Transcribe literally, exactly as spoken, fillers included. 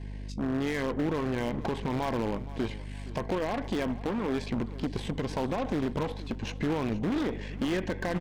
не уровня Космо Марвела. То есть в такой арке я бы понял, если бы какие-то суперсолдаты или просто типа шпионы были, и это как